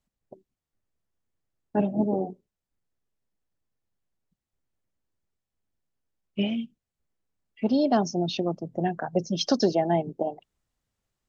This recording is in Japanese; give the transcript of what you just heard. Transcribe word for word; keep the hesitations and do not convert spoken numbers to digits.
なるほど。えーフリーランスの仕事ってなんか別に一つじゃないみたいな